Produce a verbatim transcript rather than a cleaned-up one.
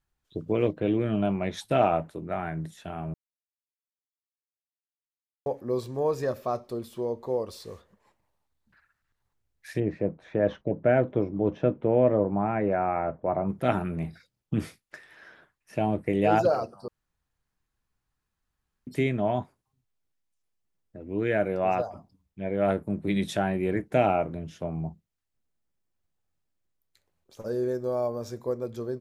su quello che lui non è mai stato, dai, diciamo. L'osmosi ha fatto il suo corso. Sì, si è, si è scoperto sbocciatore ormai a quaranta anni. Diciamo che gli altri, Esatto, no? E lui è arrivato, esatto. è arrivato con quindici anni di ritardo, insomma. Sta vivendo una seconda gioventù.